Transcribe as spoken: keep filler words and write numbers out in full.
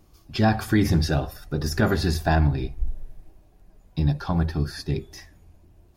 Jack frees himself, but discovers his family in a comatose state.